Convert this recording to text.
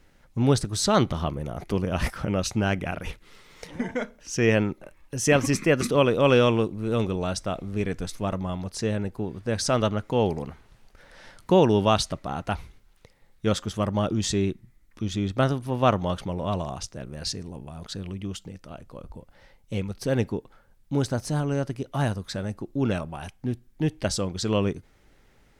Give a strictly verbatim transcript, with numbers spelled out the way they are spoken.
Mä muistan, kun Santahaminaan tuli aikoinaan snägäri. Siihen, siellä siis tietysti oli, oli ollut jonkinlaista viritystä varmaan, mutta siihen niin kuin, Santahaminan koulun, kouluun vastapäätä, joskus varmaan ysi, ysi, mä en ole varmaan, onko mä ollut ala-asteen vielä silloin, vai onko se ollut just niitä aikoja, kun ei, mutta se niin kuin, muistan, että sehän oli jotenkin ajatuksia niin kuin unelma, että nyt, nyt tässä on, kun silloin oli